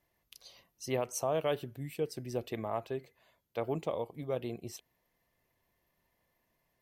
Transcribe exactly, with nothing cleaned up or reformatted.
Sie hat zahlreiche Bücher zu dieser Thematik, darunter auch über den Islam.